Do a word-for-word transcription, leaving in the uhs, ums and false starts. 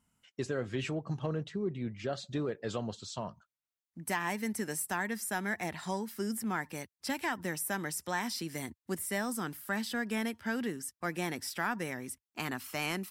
Is there a visual component too, or do you just do it as almost a song? Dive into the start of summer at Whole Foods Market. Check out their Summer Splash event with sales on fresh organic produce, organic strawberries, and a fan